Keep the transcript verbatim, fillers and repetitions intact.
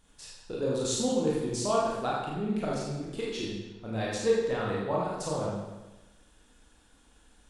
that there was a small lift inside the flat communicating with the kitchen, and they had slipped down it one at a time.